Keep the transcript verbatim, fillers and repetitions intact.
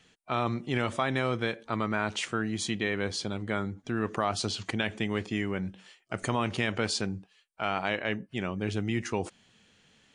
Um, you know, if I know that I'm a match for U C Davis and I've gone through a process of connecting with you and I've come on campus and uh, I, I, you know, there's a mutual